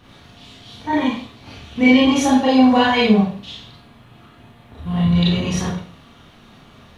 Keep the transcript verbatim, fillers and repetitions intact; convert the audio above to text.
Ano eh? Nilinisan pa yung bahay mo. Ay, nilinisan.